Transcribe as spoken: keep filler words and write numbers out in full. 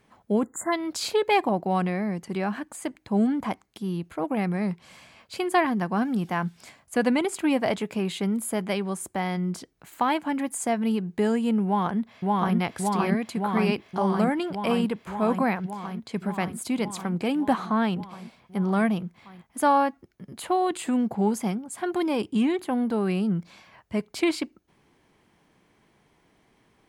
오천칠백억 원을 들여 학습 도움닫기 프로그램을 신설한다고 합니다. So the Ministry of Education said they will spend five hundred seventy billion won, won by next won, year to won, create a won, learning won, aid program won, to prevent won, students won, from getting behind won, in learning. 그래서 초, 중, 고생 삼분의 일 정도인 백칠십